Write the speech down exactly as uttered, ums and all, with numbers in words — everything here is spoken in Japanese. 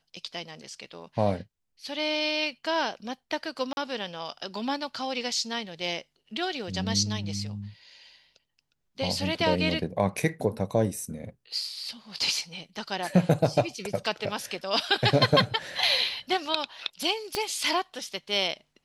液体なんですけど、はい。それが全くごま油の、ごまの香りがしないので、料理をうー邪魔しないんですよ。ん。あ、で、それ本当だ、で揚げる、今出た。あ、結構高いですね。そうですね。だから、ちびちび使って高い。ますけど、でも、全然さらっとしてて、